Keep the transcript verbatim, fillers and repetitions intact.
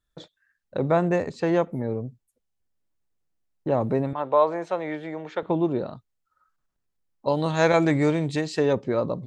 E, ben de şey yapmıyorum. Ya benim ha, bazı insanın yüzü yumuşak olur ya. Onu herhalde görünce şey yapıyor adam.